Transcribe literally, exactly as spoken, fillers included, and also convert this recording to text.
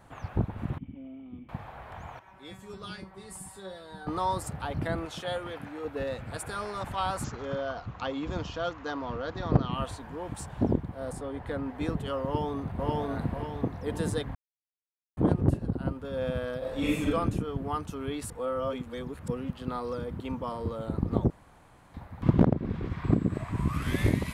If you like this uh, nose, I can share with you the S T L files. Uh, I even shared them already on the R C groups, uh, so you can build your own own own. It is a and uh, if you don't uh, want to risk or original uh, gimbal uh, nose.